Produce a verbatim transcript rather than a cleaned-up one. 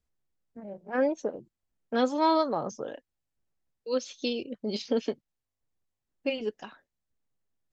うん何それ。なぞなぞなのそれ。公式、クイズか。